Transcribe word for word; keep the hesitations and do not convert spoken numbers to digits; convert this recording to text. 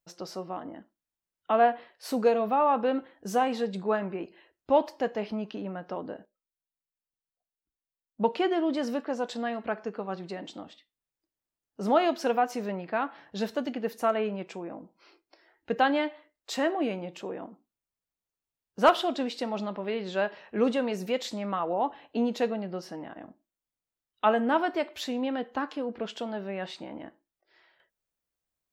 zastosowanie. Ale sugerowałabym zajrzeć głębiej pod te techniki i metody. Bo kiedy ludzie zwykle zaczynają praktykować wdzięczność? Z mojej obserwacji wynika, że wtedy, kiedy wcale jej nie czują. Pytanie, czemu jej nie czują? Zawsze oczywiście można powiedzieć, że ludziom jest wiecznie mało i niczego nie doceniają. Ale nawet jak przyjmiemy takie uproszczone wyjaśnienie,